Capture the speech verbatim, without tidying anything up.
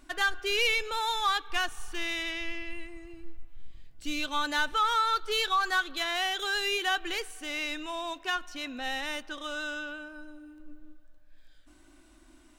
d'artiment à casser. Tire en avant, tire en arrière, il a blessé mon quartier maître.